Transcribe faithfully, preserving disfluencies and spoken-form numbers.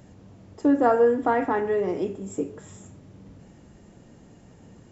two thousand five hundred and eighty six